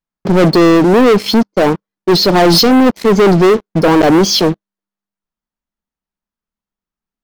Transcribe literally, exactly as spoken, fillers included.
Le nombre de néophytes ne sera jamais très élevé dans la mission.